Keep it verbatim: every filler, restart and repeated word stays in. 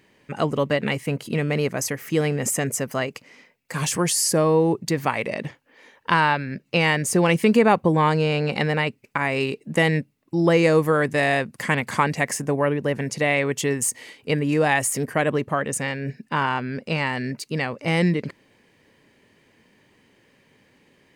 a little bit. And I think, you know, many of us are feeling this sense of like, gosh, we're so divided. Um, and so when I think about belonging, and then I, I then lay over the kind of context of the world we live in today, which is in the U S incredibly partisan, um, and, you know, end in